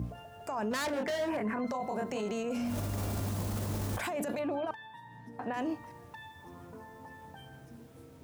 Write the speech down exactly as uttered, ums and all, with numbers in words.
ก่อนหน้านี้ก็ยังเห็นทำตัวปกติดีใครจะไปรู้หรอกแบบนั้น